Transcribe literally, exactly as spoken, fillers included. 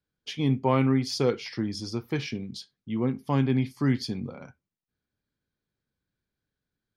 Searching in binary search trees is efficient, you won't find any fruit in there.